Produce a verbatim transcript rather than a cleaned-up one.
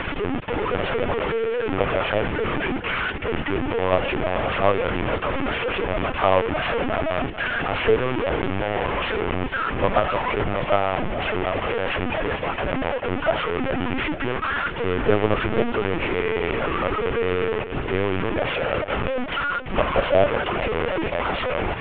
hacer un no va a coger, no va a ser una presentación en caso del municipio. Tengo conocimiento de que a lo largo de hoy lunes va a pasar